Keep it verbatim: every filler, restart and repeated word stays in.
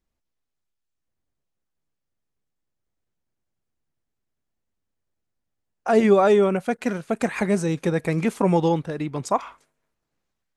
ايوه ايوه، انا فاكر فاكر حاجه زي كده، كان جه في رمضان تقريبا، صح؟